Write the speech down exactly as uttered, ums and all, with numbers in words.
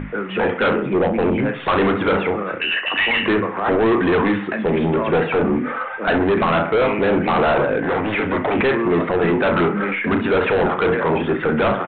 Chantal, nous entendu par les motivations. Pour eux, les Russes sont une motivation animée par la peur, même par l'envie de conquête, mais sans véritable motivation, en tout cas du point de vue des soldats.